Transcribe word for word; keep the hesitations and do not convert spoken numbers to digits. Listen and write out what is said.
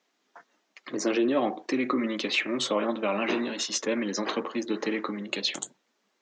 Les ingénieurs en télécommunications s'orientent vers l'ingénierie système et les entreprises de télécommunications.